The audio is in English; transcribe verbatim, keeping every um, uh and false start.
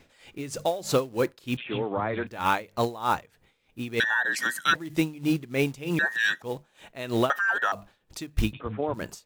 is also what keeps your ride or die alive. eBay Motors has everything you need to maintain your vehicle and level it up to peak performance.